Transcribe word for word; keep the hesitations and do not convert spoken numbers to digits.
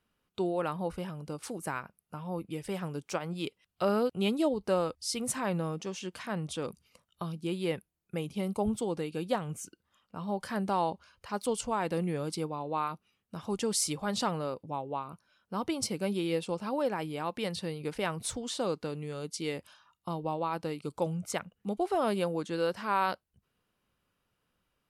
多，然后非常的复杂，然后也非常的专业。而年幼的新菜呢，就是看着呃爷爷每天工作的一个样子，然后看到他做出来的女儿节娃娃，然后就喜欢上了娃娃，然后并且跟爷爷说他未来也要变成一个非常出色的女儿节呃娃娃的一个工匠。某部分而言，我觉得他